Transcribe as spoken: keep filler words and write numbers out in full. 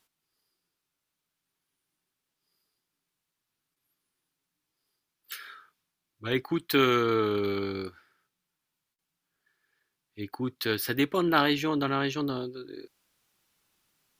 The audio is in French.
Bah écoute, euh, écoute, ça dépend de la région. Dans la région, dans-